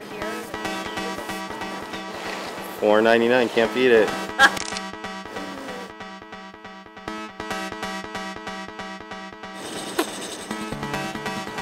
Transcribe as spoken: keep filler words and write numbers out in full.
four ninety-nine, can't beat it.